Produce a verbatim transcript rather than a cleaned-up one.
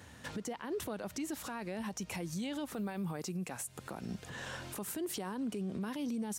Mit der Antwort auf diese Frage hat die Karriere von meinem heutigen Gast begonnen. Vor fünf Jahren ging Marilinas